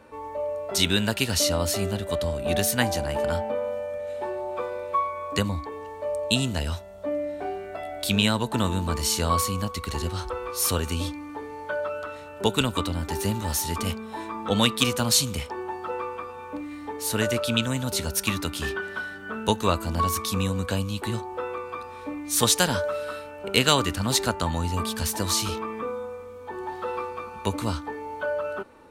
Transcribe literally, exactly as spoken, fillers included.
自分だけが幸せになることを許せないんじゃないかな。でも、いいんだよ。君は僕の分まで幸せになってくれれば、それでいい。僕のことなんて全部忘れて、思いっきり楽しんで。それで君の命が尽きるとき、僕は必ず君を迎えに行くよ。そしたら、笑顔で楽しかった思い出を聞かせてほしい。僕は、